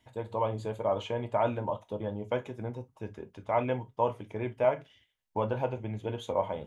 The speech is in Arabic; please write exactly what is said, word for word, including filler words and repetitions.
محتاج طبعًا يسافر علشان يتعلّم أكتر، يعني فكرة إن أنت ت ت تتعلّم وتطوّر في الcareer بتاعك، هو ده الهدف بالنسبة لي بصراحة يعني.